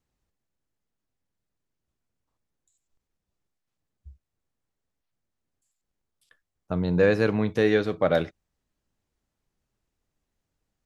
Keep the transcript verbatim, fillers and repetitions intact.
También debe ser muy tedioso para el...